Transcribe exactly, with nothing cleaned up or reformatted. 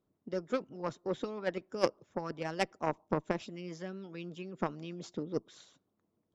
The group was also ridiculed for their lack of professionalism ranging from names to looks.